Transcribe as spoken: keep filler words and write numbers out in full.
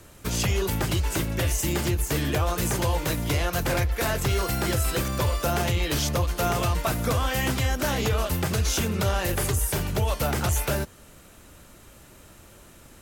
Чил, и теперь сидит зеленый, словно Гена крокодил. Если кто-то или что-то вам покоя не дает, начинается суббота, остальное